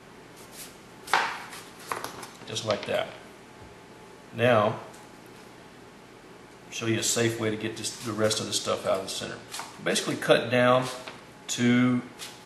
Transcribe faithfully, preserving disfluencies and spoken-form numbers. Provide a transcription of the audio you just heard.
Just like that. Now, I'll show you a safe way to get this, the rest of the stuff out of the center. Basically cut down to